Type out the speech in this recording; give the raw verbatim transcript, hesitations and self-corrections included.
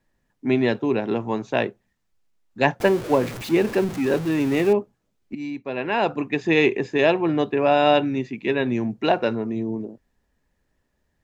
miniaturas, los bonsai. Gastan cualquier cantidad de dinero y para nada, porque ese, ese árbol no te va a dar ni siquiera ni un plátano, ni uno.